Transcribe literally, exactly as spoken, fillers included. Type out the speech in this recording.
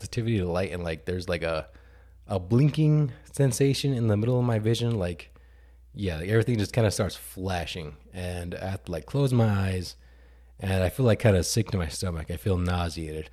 sensitivity to light, and like there's like a a blinking sensation in the middle of my vision. Like, yeah, like everything just kind of starts flashing, and I have to like close my eyes, and I feel like kind of sick to my stomach. I feel nauseated.